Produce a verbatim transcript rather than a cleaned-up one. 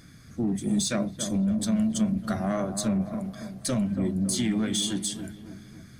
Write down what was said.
父君孝从张仲，嘎尔正王，郑云继位世子。